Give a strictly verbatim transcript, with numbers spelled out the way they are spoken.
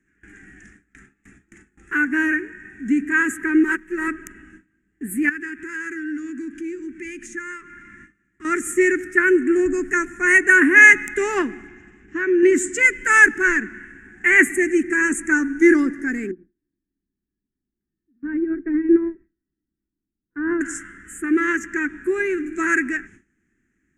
अगर विकास का मतलब ज्यादातर लोगों की उपेक्षा और सिर्फ चंद लोगों का फायदा है तो हम निश्चित तौर पर ऐसे विकास का विरोध करेंगे। भाइयों और बहनों, आज समाज का कोई वर्ग